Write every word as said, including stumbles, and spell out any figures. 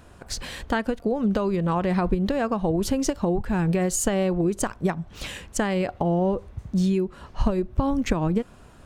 但係佢估唔到，原來我哋後邊都有一個好清晰、好強嘅社會責任，就係我要去幫助一